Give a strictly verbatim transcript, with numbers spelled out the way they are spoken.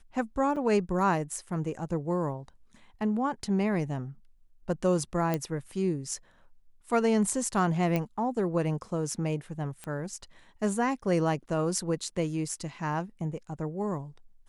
have brought away brides from the other world and want to marry them, but those brides refuse, for they insist on having all their wedding clothes made for them first, exactly like those which they used to have in the other world.